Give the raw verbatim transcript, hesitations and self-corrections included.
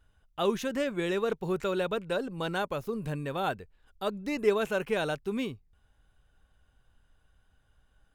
औषधे वेळेवर पोहोचवल्याबद्दल मनापासून धन्यवाद. अगदी देवासारखे आलात तुम्ही.